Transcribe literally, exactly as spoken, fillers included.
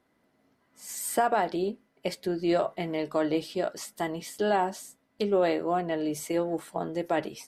Savary estudió en el Colegio Stanislas y luego en el Liceo Buffon de París.